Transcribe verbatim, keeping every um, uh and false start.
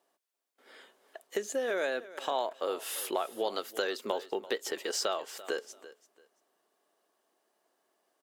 Is there a part of, like, one of those multiple bits of yourself that